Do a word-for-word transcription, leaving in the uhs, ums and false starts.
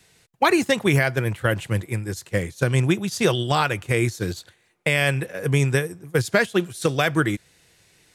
Why do you think we had that entrenchment in this case? I mean, we, we see a lot of cases, and I mean, the, especially celebrities.